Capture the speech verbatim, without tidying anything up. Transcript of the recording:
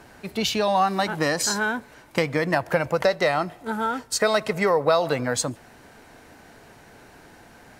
Safety shield on like uh, this. Uh-huh. Okay, good. Now, kind of put that down. Uh-huh. It's kind of like if you were welding or something.